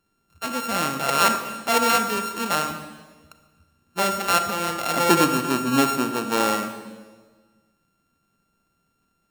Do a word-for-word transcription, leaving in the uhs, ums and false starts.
I'm just saying, though. Maybe I'm just, you know, wasting my time. I think it's just a mix of, uh,